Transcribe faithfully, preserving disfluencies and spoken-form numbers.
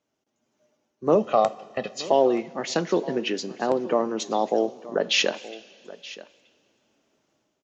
Mo Cop and its folly are central images in Alan Garner's novel Redshift.